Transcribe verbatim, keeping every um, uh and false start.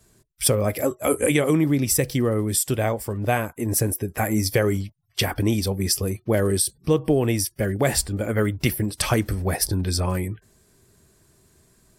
So like, uh, you know, only really Sekiro has stood out from that in the sense that that is very Japanese, obviously, whereas Bloodborne is very Western, but a very different type of Western design.